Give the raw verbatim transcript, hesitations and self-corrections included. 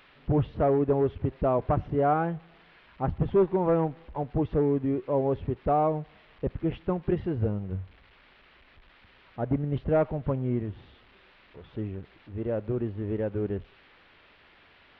posto de saúde é um hospital passear. As pessoas que vão a um posto de saúde ou a um hospital é porque estão precisando. Administrar companheiros, ou seja, vereadores e vereadoras,